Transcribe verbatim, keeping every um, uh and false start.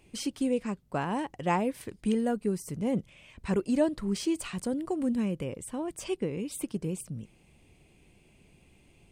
시기획학과 랄프 빌러 교수는 바로 이런 도시 자전거 문화에 대해서 책을 쓰기도 했습니다.